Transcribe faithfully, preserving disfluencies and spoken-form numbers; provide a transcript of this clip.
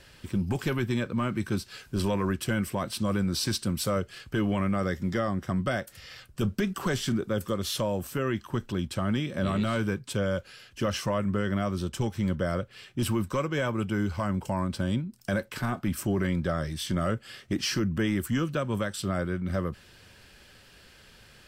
You can book everything at the moment because there's a lot of return flights not in the system, so people want to know they can go and come back. The big question that they've got to solve very quickly, Tony, and yes. I know that uh, Josh Frydenberg and others are talking about it, is we've got to be able to do home quarantine, and it can't be fourteen days, you know. It should be, if you're double vaccinated and have a